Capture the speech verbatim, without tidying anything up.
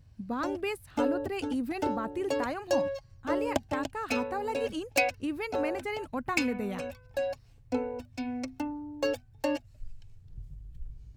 ᱵᱟᱝ ᱵᱮᱥ ᱦᱟᱞᱚᱛ ᱨᱮ ᱤᱵᱷᱮᱱᱴ ᱵᱟᱹᱛᱤᱞ ᱛᱟᱭᱚᱢ ᱦᱚᱸ ᱟᱞᱮᱭᱟᱜ ᱴᱟᱠᱟ ᱦᱟᱛᱟᱣ ᱞᱟᱹᱜᱤᱫ ᱤᱧ ᱤᱵᱷᱮᱱᱴ ᱢᱮᱹᱱᱮᱡᱟᱨᱤᱧ ᱚᱴᱟᱝ ᱞᱮᱫᱮᱭᱟ ᱾